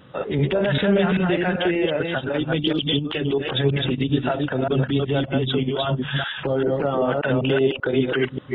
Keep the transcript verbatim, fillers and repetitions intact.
international में हमने देखा कि शंघाई में जो चीन के दो परसेंट सीधी की साथ करीबन बीस हजार तीन सौ युवान पर टन के करीब